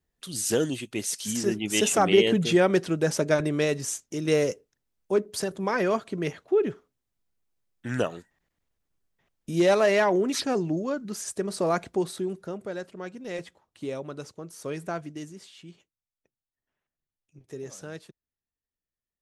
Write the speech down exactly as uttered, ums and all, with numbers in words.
muitos anos de pesquisa, de Você sabia que o investimento. diâmetro dessa Ganymedes ele é oito por cento maior que Mercúrio? Não. E ela é a única lua do sistema solar que possui um campo eletromagnético, que é uma das condições da vida existir. Olha, Interessante.